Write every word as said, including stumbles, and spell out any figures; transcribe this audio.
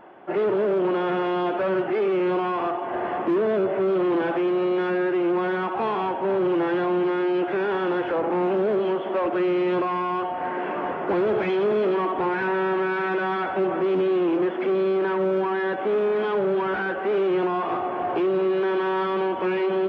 يوفون بالنذر ويخافون يوما كان شره مستطيرا ويطعمون الطعام على حبه مسكينا ويتيما وأسيرا إنما نطعم